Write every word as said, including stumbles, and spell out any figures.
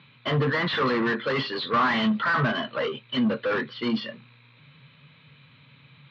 and eventually replaces Ryan permanently in the third season.